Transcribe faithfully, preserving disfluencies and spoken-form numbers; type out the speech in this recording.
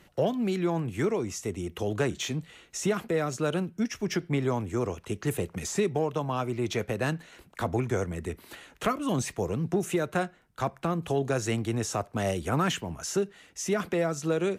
on milyon euro istediği Tolga için siyah beyazların üç buçuk milyon euro teklif etmesi bordo mavili cepheden kabul görmedi. Trabzonspor'un bu fiyata kaptan Tolga Zengin'i satmaya yanaşmaması siyah beyazları